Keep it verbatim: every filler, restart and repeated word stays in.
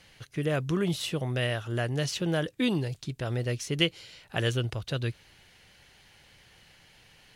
Circuler à Boulogne-sur-Mer, la nationale un qui permet d'accéder à la zone portuaire de